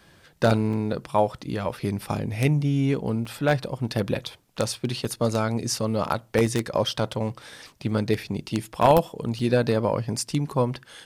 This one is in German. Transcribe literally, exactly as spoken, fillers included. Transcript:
Dann braucht ihr auf jeden Fall ein Handy und vielleicht auch ein Tablet. Das würde ich jetzt mal sagen, ist so eine Art Basic-Ausstattung, die man definitiv braucht. Und jeder, der bei euch ins Team kommt,